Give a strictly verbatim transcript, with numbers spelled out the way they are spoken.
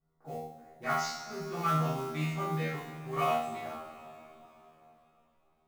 고 약 십 분 동안 머무르니 서울대로 돌아왔습니다.